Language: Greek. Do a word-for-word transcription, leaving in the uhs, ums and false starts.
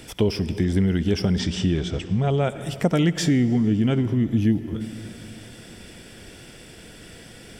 αυτό σου και τις δημιουργικές σου ανησυχίες, ας πούμε, αλλά έχει καταλήξει United